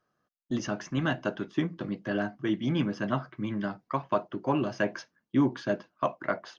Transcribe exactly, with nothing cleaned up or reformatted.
Lisaks nimetatud sümptomitele võib inimese nahk minna kahvatu kollaseks, juuksed hapraks.